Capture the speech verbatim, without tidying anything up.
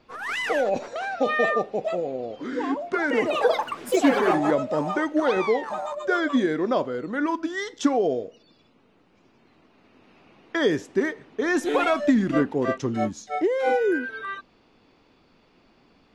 Oh, oh, oh, oh. Pero, si querían pan de huevo, debieron habérmelo dicho. Este es para ti, Recorcholis.